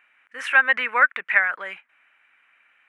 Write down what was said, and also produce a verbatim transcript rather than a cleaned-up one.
This remedy worked, apparently.